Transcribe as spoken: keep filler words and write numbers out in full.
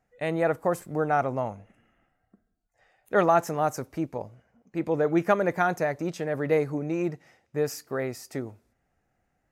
And yet, of course, we're not alone. There are lots and lots of people, people that we come into contact each and every day who need this grace too.